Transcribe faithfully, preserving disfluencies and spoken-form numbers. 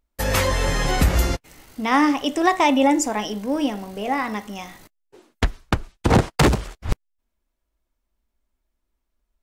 Nah, itulah keadilan seorang ibu yang membela anaknya.